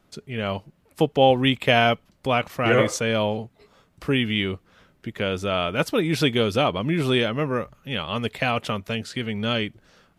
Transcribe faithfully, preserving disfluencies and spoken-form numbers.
you know, football recap, Black Friday yep. sale preview, because uh, that's when it usually goes up. I'm usually, I remember, you know, on the couch on Thanksgiving night,